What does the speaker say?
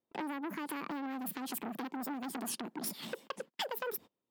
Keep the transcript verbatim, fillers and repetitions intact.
Unser Buchhalter äh, das Falsches gemacht, der hat nämlich immer welche, das stimmt nicht. Das fand ich